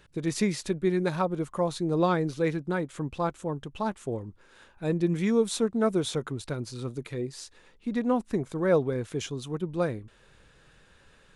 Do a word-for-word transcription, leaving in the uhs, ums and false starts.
The deceased had been in the habit of crossing the lines late at night from platform to platform, and in view of certain other circumstances of the case, he did not think the railway officials were to blame.